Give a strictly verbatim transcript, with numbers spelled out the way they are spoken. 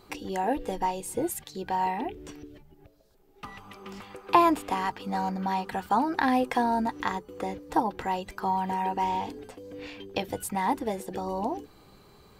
your device's keyboard and tapping on the microphone icon at the top right corner of it. If it's not visible,